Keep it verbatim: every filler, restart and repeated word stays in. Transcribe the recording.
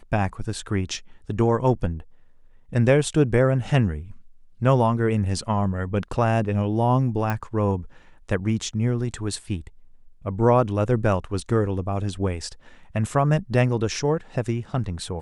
back with a screech, the door opened, and there stood Baron Henry, no longer in his armor, but clad in a long black robe that reached nearly to his feet. A broad leather belt was girdled about his waist, and from it dangled a short, heavy hunting sword.